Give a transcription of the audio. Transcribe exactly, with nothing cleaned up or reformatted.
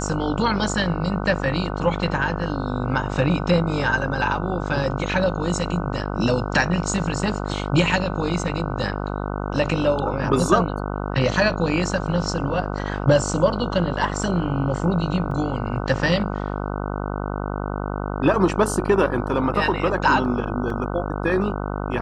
بس موضوع مثلا ان انت فريق تروح تتعادل مع فريق تاني على ملعبه، فدي حاجة كويسة جدا. لو اتعادلت صفر صفر دي حاجة كويسة جدا. لكن لو يعني مثلا بالظبط. هي حاجة كويسة في نفس الوقت، بس برضو كان الأحسن المفروض يجيب جون، أنت فاهم؟ لا مش بس كده، انت لما تاخد يعني بالك من التعادل ال- ال- اللقاء التاني